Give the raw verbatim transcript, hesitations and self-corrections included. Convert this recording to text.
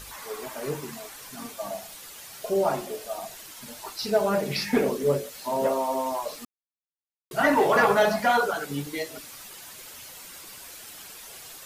なんかよくもなんか怖いとか口が悪いみたいなのを言われて、でも俺同じ関西の人間